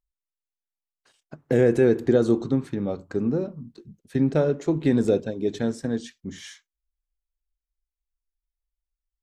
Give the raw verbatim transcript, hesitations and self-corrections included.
Evet, evet, biraz okudum film hakkında. Film ta çok yeni zaten. Geçen sene çıkmış.